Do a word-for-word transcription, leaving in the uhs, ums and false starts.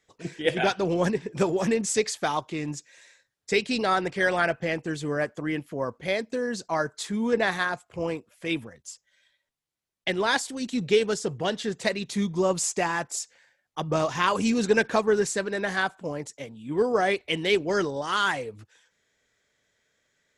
Yeah. You got the one, the one and six Falcons taking on the Carolina Panthers, who are at three and four. Panthers are two and a half point favorites. And last week you gave us a bunch of Teddy Two Gloves stats about how he was going to cover the seven and a half points, and you were right, and they were live.